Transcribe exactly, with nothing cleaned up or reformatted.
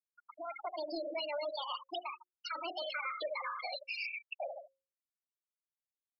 ว่าจะเป็นทีมเลยนะเว้ยแกที่แบบทำให้เป็นภาระอยู่ตลอดเลย